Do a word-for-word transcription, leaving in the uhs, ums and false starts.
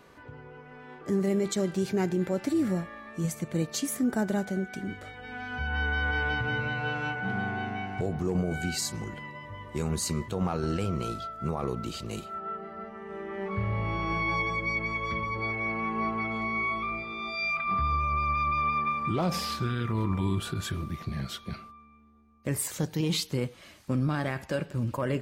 în vreme ce odihna, dimpotrivă, este precis încadrată în timp. Oblomovismul e un simptom al lenei, nu al odihnei. Lasă rolul să se odihnească. Îl sfătuiește un mare actor pe un coleg